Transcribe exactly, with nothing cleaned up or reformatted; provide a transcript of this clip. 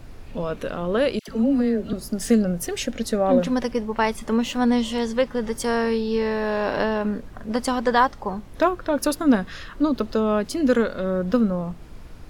От, але і тому ми ну, сильно над цим ще працювали. Чому так відбувається? Тому що вони ж звикли до цієї, до цього додатку? Так, так, це основне. Ну, тобто, Tinder давно